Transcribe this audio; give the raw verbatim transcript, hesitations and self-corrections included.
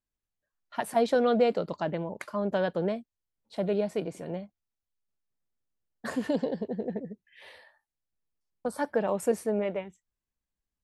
は最初のデートとかでもカウンターだとね、喋りやすいですよね。さくらおすすめです。